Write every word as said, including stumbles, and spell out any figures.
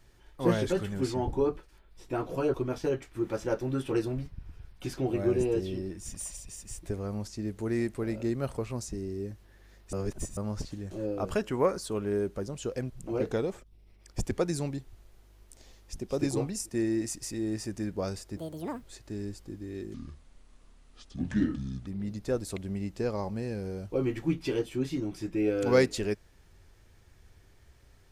Ça, ouais, je sais pas, tu pouvais jouer en coop. C'était incroyable, commercial, tu pouvais passer la tondeuse sur les zombies. Qu'est-ce qu'on rigolait ouais, là-dessus. C'était vraiment stylé. Pour les, pour les gamers, franchement, c'est vraiment stylé. Euh... Après, tu vois, sur les, par exemple, sur M ouais. Call of, c'était pas des zombies. C'était pas des quoi zombies, c'était c'était bah, c'était des humains. C'était c'était des okay. des, des militaires, des sortes de militaires armés. Euh... Ouais, mais du coup, ils tiraient dessus aussi, donc c'était. Euh... Ouais, ils tiraient.